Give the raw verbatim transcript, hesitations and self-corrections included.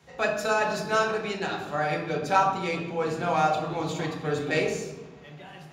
but uh, just not going to be enough. All right, here we go. Top of the eighth, boys. No odds. We're going straight to first base.